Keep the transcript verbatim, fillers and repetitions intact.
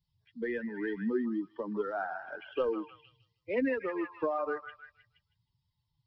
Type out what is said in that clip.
being removed from their eyes. So any of those products